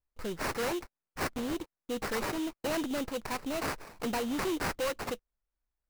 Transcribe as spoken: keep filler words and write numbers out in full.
played strength, speed, nutrition, and mental toughness, and by using sports to